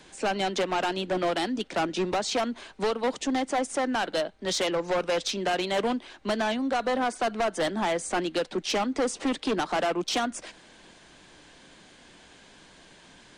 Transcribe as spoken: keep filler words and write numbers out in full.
Սլանյան Ջեմարանի դնորեն Դիկրան Ջիմբաշյան, որ ողջունեց այս սերնարգը, նշելով, որ վերջին դարիներուն մնայուն գաբեր հաստատված են Հայաստանի գրթության թե սփյուռքի նախարարությանց